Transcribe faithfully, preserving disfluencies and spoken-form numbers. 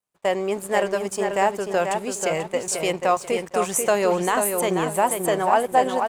Ten Międzynarodowy Dzień Teatru to oczywiście te święto tych, którzy stoją na scenie, za sceną, ale także